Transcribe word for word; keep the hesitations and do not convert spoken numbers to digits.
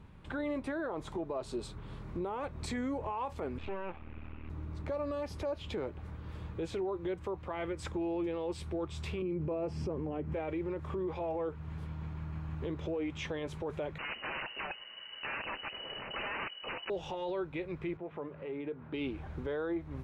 green interior on school buses. Not too often. It's got a nice touch to it. This would work good for a private school, you know, sports team bus, something like that. Even a crew hauler, employee transport, that hauler getting people from A to B. Very,